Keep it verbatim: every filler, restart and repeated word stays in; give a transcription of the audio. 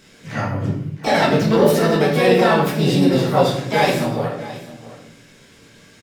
Ja, met de belofte dat er bij Tweede Kamerverkiezingen dus een vast partij van wordt.